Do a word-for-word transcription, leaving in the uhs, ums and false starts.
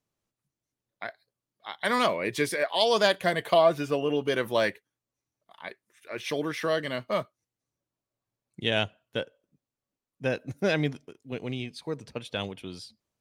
I, I don't know. It just, all of that kind of causes a little bit of like I, a shoulder shrug and a, huh. Yeah. That, that, I mean, when, when he scored the touchdown, which was